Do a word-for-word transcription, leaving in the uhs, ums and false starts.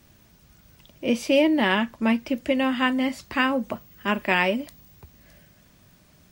Is hi yna ac mae tipyn o hanes pawb ar gael.